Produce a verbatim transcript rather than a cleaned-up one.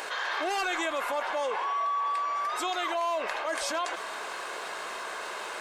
What a game of football! Donegal are champions.